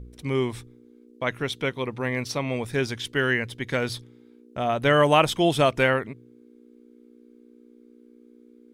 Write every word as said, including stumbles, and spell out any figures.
move by Chris Pickle to bring in someone with his experience, because uh, there are a lot of schools out there